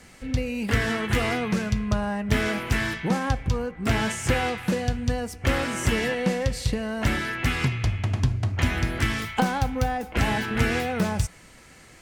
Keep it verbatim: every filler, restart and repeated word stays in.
Need of a reminder why I put myself in this position. I'm right back where I